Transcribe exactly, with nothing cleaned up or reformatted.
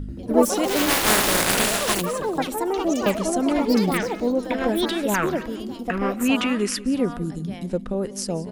It was written for the summer wind, for the summer wind is full of the perfect flower. I will read you the sweeter breathing of a poet's soul.